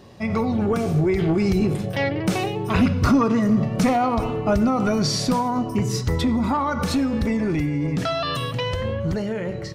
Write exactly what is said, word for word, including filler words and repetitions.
Tangled web we weave, I couldn't tell another song, it's too hard to believe. Lyrics